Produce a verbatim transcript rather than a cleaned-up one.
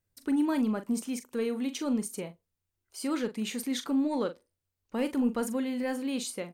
с пониманием отнеслись к твоей увлеченности. Все же ты еще слишком молод, поэтому и позволили развлечься.